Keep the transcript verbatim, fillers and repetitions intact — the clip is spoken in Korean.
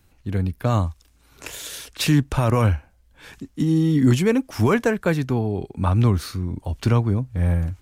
이러니까 칠, 팔월 이 요즘에는 구월 달까지도 맘 놓을 수 없더라고요. 예.